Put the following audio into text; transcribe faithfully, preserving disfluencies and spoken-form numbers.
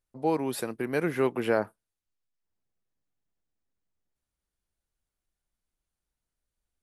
Borussia no primeiro jogo já.